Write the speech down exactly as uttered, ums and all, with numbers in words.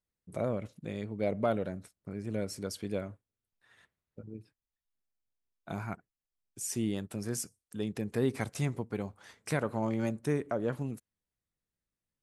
Contador, de jugar Valorant. No sé si lo, si lo has pillado. Entonces, ajá. Sí, entonces le intenté dedicar tiempo, pero claro, como mi mente había